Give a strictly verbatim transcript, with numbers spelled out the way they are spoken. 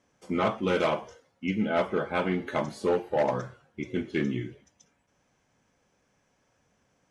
Not let up, even after having come so far, he continued.